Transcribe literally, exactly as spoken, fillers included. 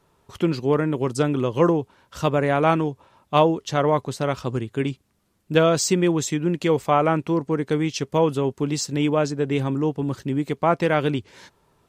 پښتون ژغورنې غورځنګ له غړو خبريالانو او چارواکو سره خبرې کړي. د سیمې اوسیدونکو او فعالان تور پورې کوي چې پوځ او پولیس نه یوازې د دې حملو په مخنیوي کې پاتې راغلي